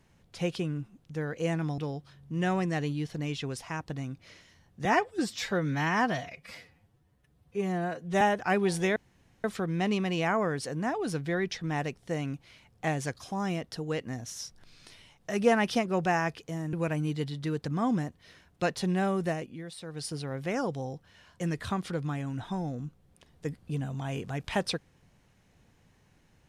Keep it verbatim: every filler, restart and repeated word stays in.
taking their animal, knowing that a euthanasia was happening. That was traumatic. Yeah, that I was there for many, many hours, and that was a very traumatic thing as a client to witness. Again, I can't go back and do what I needed to do at the moment, but to know that your services are available in the comfort of my own home, the, you know, my, my pets are